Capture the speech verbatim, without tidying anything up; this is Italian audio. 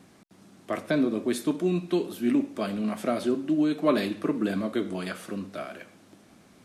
Partendo da questo punto, sviluppa in una frase o due qual è il problema che vuoi affrontare.